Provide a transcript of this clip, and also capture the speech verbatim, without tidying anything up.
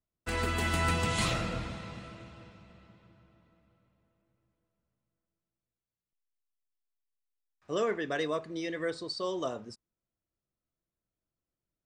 Hello, everybody. Welcome to Universal Soul Love. This